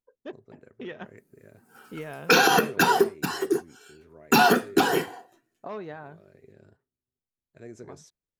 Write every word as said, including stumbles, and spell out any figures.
A little bit different, yeah. Right? Yeah. Yeah. Is right too. Oh yeah. Uh, yeah. I think it's like a